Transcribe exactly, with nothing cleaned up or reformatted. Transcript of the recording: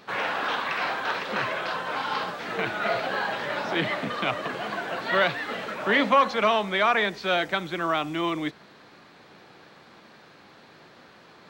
See, you know, for, for you folks at home, the audience uh, comes in around noon. We